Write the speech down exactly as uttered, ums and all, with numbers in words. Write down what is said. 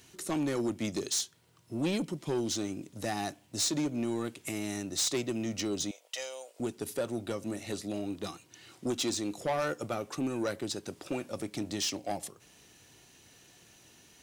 Thumbnail would be this. We are proposing that the city of Newark and the state of New Jersey do what the federal government has long done, which is inquire about criminal records at the point of a conditional offer.